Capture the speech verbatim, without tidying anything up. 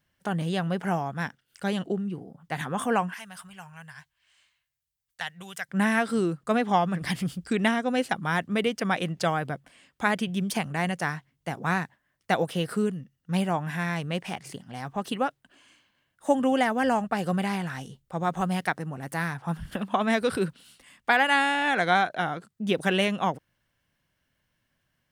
ตอนนี้ยังไม่พร้อมอ่ะก็ยังอุ้มอยู่แต่ถามว่าเขาร้องไห้ไหมเขาไม่ร้องแล้วนะแต่ดูจากหน้าคือก็ไม่พร้อมเหมือนกันคือหน้าก็ไม่สามารถไม่ได้จะมาเอนจอยแบบพระอาทิตย์ยิ้มแฉ่งได้นะจ๊ะแต่ว่าแต่โอเคขึ้นไม่ร้องไห้ไม่แผดเสียงแล้วเพราะคิดว่าคงรู้แล้วว่าร้องไปก็ไม่ได้อะไรเพราะว่าพ่อแม่กลับไปหมดแล้วจ้าพ่อพ่อแม่ก็คือไปแล้วนะแล้วก็เหยียบคันเร่งออก